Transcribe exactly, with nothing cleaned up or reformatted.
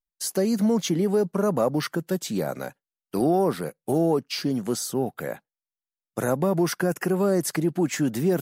стоит молчаливая прабабушка Татьяна, тоже очень высокая. Прабабушка открывает скрипучую дверцу